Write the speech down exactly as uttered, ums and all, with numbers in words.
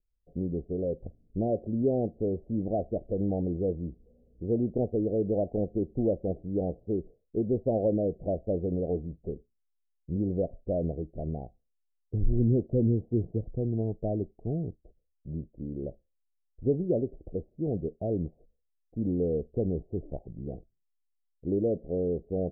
ni de ces lettres. Ma cliente suivra certainement mes avis. Je lui conseillerai de raconter tout à son fiancé et de s'en remettre à sa générosité. Milverton ricana. « Vous ne connaissez certainement pas le comte, dit-il. Je vis à l'expression de Holmes qu'il le connaissait fort bien. Les lettres sont